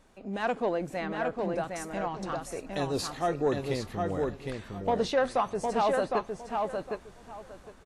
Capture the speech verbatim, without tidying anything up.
medical examiner medical conducts examiner an autopsy. And, and this cardboard, and came, this cardboard from came from where? Well, the sheriff's office well, tells us that